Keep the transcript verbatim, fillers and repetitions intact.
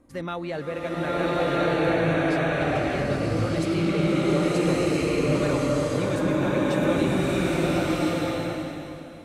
de Maui albergan una gran variedad de tiburones, incluyendo tiburones tigre y tiburones tonto. Número uno. New Smyrna Beach, Florida.